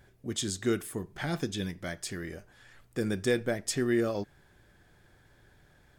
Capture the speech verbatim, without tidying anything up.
which is good for pathogenic bacteria, then the dead bacteria